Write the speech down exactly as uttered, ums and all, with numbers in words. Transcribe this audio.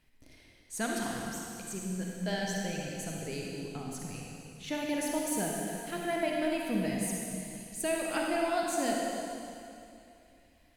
Sometimes it's even the first thing somebody will ask me. Should I get a sponsor? How can I make money from this? So I'm going to answer